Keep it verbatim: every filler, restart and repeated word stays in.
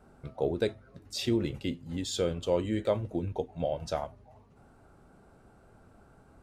本稿的超連結已上載於金管局網站